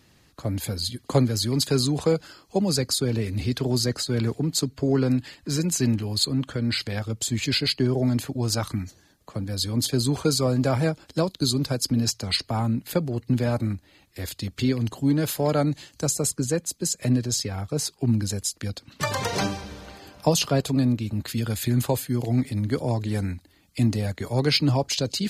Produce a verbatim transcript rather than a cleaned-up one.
Konvers- Konversionsversuche, Homosexuelle in Heterosexuelle umzupolen, sind sinnlos und können schwere psychische Störungen verursachen. Konversionsversuche sollen daher laut Gesundheitsminister Spahn verboten werden. F D P und Grüne fordern, dass das Gesetz bis Ende des Jahres umgesetzt wird. Ausschreitungen gegen queere Filmvorführungen in Georgien. In der georgischen Hauptstadt